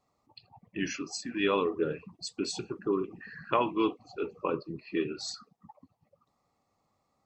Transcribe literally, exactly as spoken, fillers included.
You should see the other guy, specifically how good at fighting he is.